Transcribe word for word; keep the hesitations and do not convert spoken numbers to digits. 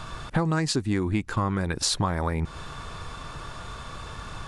"How nice of you," he commented, smiling.